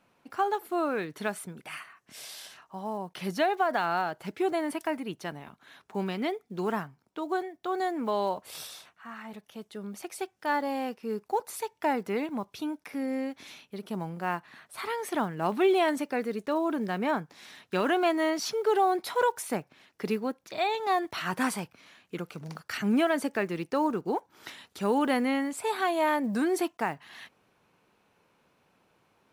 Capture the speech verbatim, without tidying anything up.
컬러풀 들었습니다. 어, 계절마다 대표되는 색깔들이 있잖아요. 봄에는 노랑, 또는, 또는 뭐, 아, 이렇게 좀 색색깔의 그 꽃 색깔들, 뭐, 핑크, 이렇게 뭔가 사랑스러운, 러블리한 색깔들이 떠오른다면, 여름에는 싱그러운 초록색, 그리고 쨍한 바다색, 이렇게 뭔가 강렬한 색깔들이 떠오르고, 겨울에는 새하얀 눈 색깔,